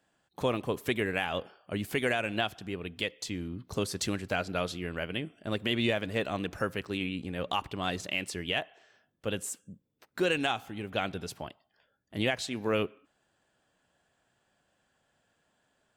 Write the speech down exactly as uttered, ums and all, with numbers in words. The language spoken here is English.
quote unquote figured it out, or you figured out enough to be able to get to close to two hundred thousand dollars a year in revenue. And like maybe you haven't hit on the perfectly, you know, optimized answer yet, but it's good enough for you to have gotten to this point. And you actually wrote